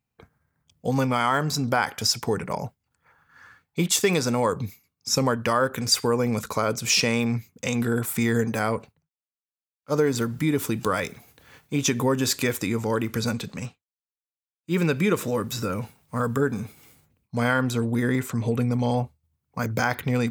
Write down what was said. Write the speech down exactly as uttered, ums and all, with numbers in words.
Only my arms and back to support it all. Each thing is an orb. Some are dark and swirling with clouds of shame, anger, fear, and doubt. Others are beautifully bright, each a gorgeous gift that you have already presented me. Even the beautiful orbs, though, are a burden. My arms are weary from holding them all, my back nearly